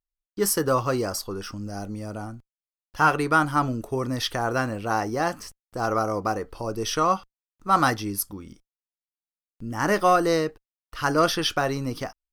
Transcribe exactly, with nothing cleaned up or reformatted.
یه صداهایی از خودشون در میارن. تقریبا همون کرنش کردن رعیت در برابر پادشاه و مجیزگویی. نر غالب تلاشش بر اینه که